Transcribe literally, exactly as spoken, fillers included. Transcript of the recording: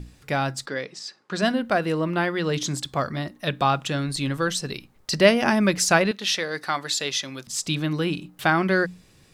God's Grace, presented by the Alumni Relations Department at Bob Jones University. Today I am excited to share a conversation with Stephen Lee, founder